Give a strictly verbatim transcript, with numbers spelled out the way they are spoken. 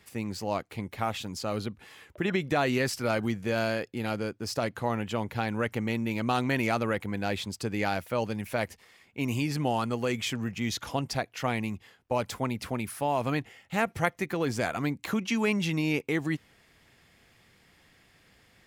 things like concussion. So it was a pretty big day yesterday with, uh, you know, the, the state coroner, John Cain, recommending, among many other recommendations to the A F L, that in fact, in his mind, the league should reduce contact training by twenty twenty-five. I mean, how practical is that? I mean, could you engineer every